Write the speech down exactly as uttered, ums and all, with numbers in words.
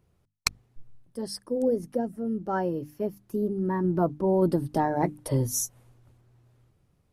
The school is governed by a fifteen member board of directors.